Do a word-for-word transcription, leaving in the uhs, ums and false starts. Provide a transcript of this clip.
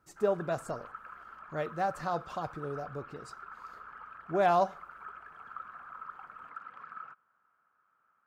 still the bestseller, right? That's how popular that book is. Well,